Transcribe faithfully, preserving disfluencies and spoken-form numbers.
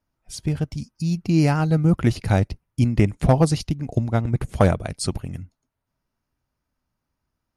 Es wäre die ideale Möglichkeit, ihnen den vorsichtigen Umgang mit Feuer beizubringen.